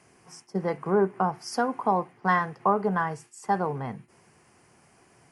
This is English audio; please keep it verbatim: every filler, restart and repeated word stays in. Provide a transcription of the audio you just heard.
to the group of so-called planned organized settlement.